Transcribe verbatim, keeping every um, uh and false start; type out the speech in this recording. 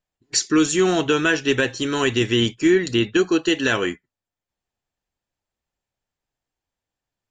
L'explosion endommage des bâtiments et des véhicules des deux côtés de la rue.